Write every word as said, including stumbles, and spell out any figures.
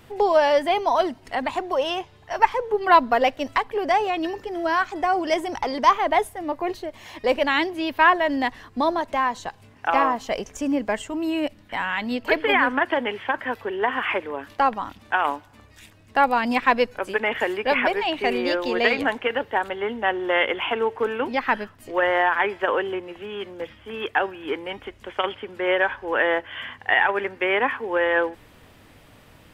بحبه زي ما قلت، بحبه ايه؟ بحبه مربى، لكن اكله ده يعني ممكن واحده ولازم قلبها بس ما اكلش. لكن عندي فعلا ماما تعشق تعشق التين البرشومي، يعني تحبي عامه الفاكهه كلها حلوه طبعا. اه طبعا يا حبيبتي، ربنا يخليكي يا حبيبتي، ربنا يخليكي ليا، ودايما كده بتعملي لنا الحلو كله يا حبيبتي. وعايزه اقول لنيفين ميرسي قوي ان انت اتصلتي امبارح واول امبارح و